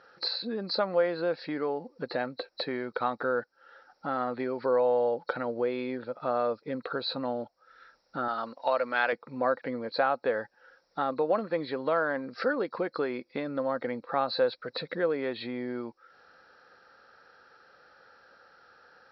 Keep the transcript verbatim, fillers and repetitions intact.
It's in some ways a futile attempt to conquer uh, the overall kind of wave of impersonal um, automatic marketing that's out there. Uh, but one of the things you learn fairly quickly in the marketing process, particularly as you